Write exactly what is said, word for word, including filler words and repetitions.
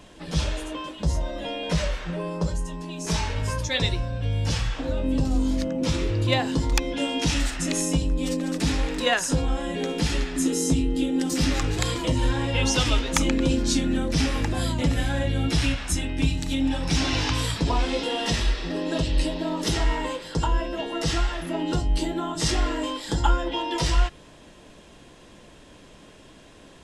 Trinity. Yeah. Yeah. Here's some of it. And I don't get to be, you know, why the looking all fly. I don't reply from looking all shy. I wonder why.